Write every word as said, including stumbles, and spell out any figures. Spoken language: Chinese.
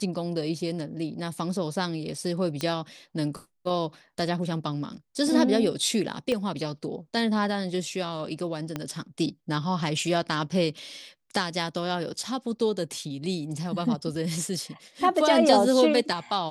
进攻的一些能力，那防守上也是会比较能够大家互相帮忙，就是它比较有趣啦、嗯、变化比较多，但是它当然就需要一个完整的场地，然后还需要搭配大家都要有差不多的体力，你才有办法做这件事情它比较有趣，不然就是会被打爆。